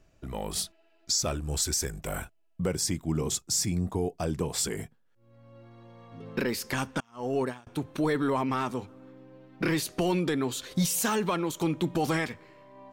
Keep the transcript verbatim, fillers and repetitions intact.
Salmos, Salmo sesenta, versículos cinco al doce. Rescata ahora a tu pueblo amado. Respóndenos y sálvanos con tu poder.